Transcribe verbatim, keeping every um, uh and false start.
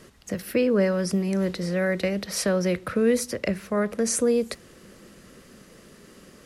The freeway was nearly deserted, so they cruised effortlessly.